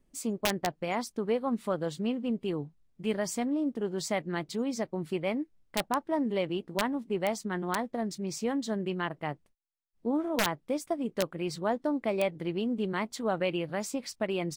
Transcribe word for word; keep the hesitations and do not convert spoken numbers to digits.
cinquanta pees Tobago Fo dos mil vint-i-u. The recently introduced Machu is a confident, capable and believed one of the best manual transmissions on the market. U R U A T test editor Chris Walton Callet driving the Machu a very racy experience.